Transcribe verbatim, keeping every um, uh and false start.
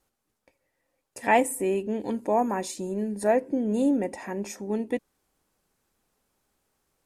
Kreissägen und Bohrmaschinen sollten nie mit Handschuhen bedient werden.